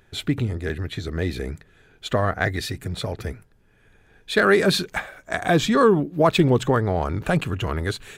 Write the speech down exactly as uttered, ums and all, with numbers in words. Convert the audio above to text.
Speaking engagement, she's amazing. Star Agassi Consulting. Sherry, as, as you're watching what's going on, thank you for joining us.